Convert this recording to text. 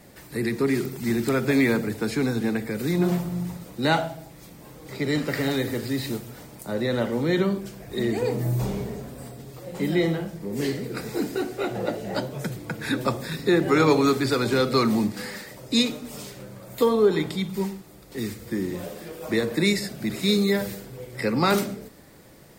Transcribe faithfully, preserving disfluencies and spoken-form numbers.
La directora, directora técnica de prestaciones, Adriana Escardino. La gerenta general de ejercicio, Adriana Romero. Eh, Elena Romero. Es el problema cuando empieza a mencionar a todo el mundo. Y todo el equipo, este, Beatriz, Virginia, Germán,